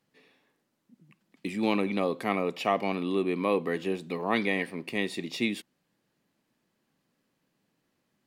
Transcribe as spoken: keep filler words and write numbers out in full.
if you want to, you know, kind of chop on it a little bit more, bro, just the run game from Kansas City Chiefs.